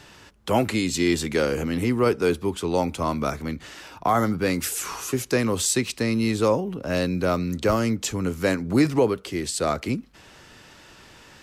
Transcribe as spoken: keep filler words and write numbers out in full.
donkeys years ago. I mean, he wrote those books a long time back. I mean, I remember being fifteen or sixteen years old and um, going to an event with Robert Kiyosaki.